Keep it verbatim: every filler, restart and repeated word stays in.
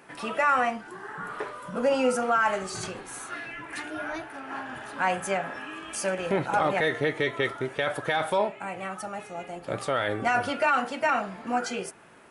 Keep going. We're going to use a lot of this cheese. I do like a lot of cheese. I do. So do you. Oh, okay, yeah. okay, okay, okay. Careful, careful. All right, now it's on my floor. Thank you. That's all right. Now keep going, keep going. More cheese.